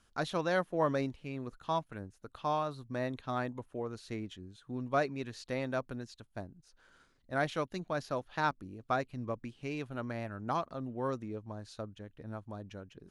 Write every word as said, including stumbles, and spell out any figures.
I shall therefore maintain with confidence the cause of mankind before the sages, who invite me to stand up in its defense, and I shall think myself happy if I can but behave in a manner not unworthy of my subject and of my judges.